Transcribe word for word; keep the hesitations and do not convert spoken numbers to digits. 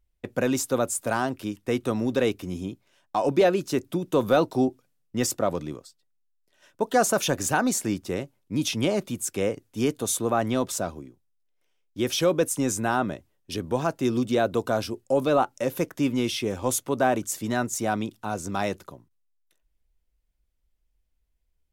prelistovať stránky tejto múdrej knihy a objavíte túto veľkú nespravodlivosť. Pokiaľ sa však zamyslíte, nič neetické tieto slová neobsahujú. Je všeobecne známe, že bohatí ľudia dokážu oveľa efektívnejšie hospodáriť s financiami a s majetkom.